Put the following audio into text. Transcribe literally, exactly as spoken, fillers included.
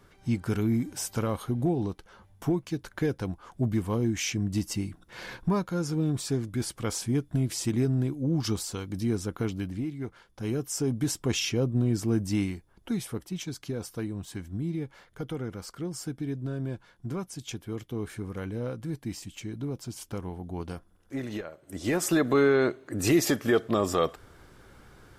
игры «Страх и голод», Pocket Cat'ом, убивающим детей. Мы оказываемся в беспросветной вселенной ужаса, где за каждой дверью таятся беспощадные злодеи, то есть фактически остаемся в мире, который раскрылся перед нами двадцать четвёртого февраля две тысячи двадцать второго года. Илья, если бы десять лет назад